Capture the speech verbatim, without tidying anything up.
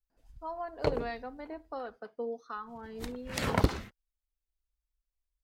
ก็วันอื่นเลยก็ไม่ได้เปิดประตูค้างไว้นี่